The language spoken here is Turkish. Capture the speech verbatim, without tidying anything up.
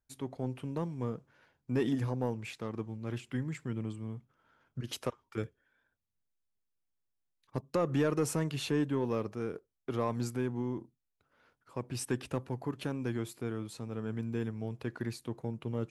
Kontu'ndan mı ne ilham almışlardı bunlar? Hiç duymuş muydunuz bunu? Bir kitaptı. Hatta bir yerde sanki şey diyorlardı. Ramiz Bey bu hapiste kitap okurken de gösteriyordu sanırım. Emin değilim. Monte Cristo Kontu'nu